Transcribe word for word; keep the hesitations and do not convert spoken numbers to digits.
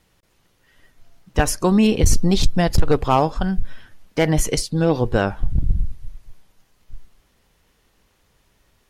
Das Gummi ist nicht mehr zu gebrauchen, denn es ist mürbe.